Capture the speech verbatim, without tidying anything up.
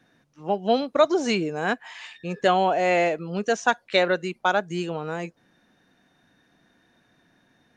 vamos produzir, né? Então, é muito essa quebra de paradigma, né?